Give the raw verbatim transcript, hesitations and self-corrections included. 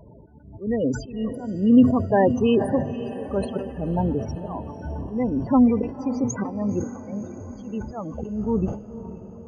오늘 신선 미니커까지 속것이 변만됐으며 이는 천구백칠십사 년 기록된 십이 점 공구 리터